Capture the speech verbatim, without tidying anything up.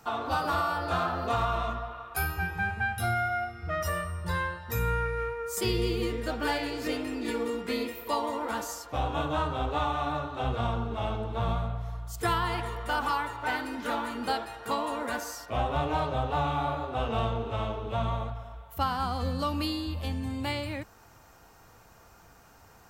La la la la. See the blazing Yule before us. La la la la la la la la. Strike the harp and join the chorus. La la la la la la la la la. Follow me in May.